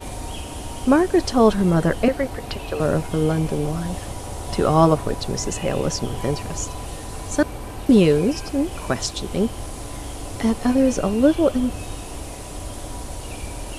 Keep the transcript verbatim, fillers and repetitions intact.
Margaret told her mother every particular of her London life, to all of which Missus Hale listened with interest, some amused and questioning, at others a little in